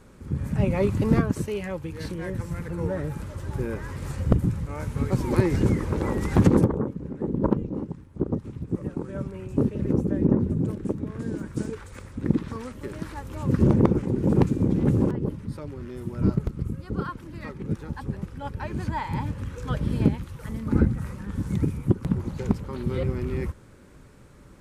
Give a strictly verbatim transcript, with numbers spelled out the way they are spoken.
There you go, you can now see how big yeah, she is from there. Yeah. Alright, that's amazing. It'll be on the Felix Day Couple of Dogs tomorrow, I hope. Oh, look it. Somewhere near where that. Yeah, but I can do it. Up, like over there, like here, and then right there. The jets can't go anywhere near.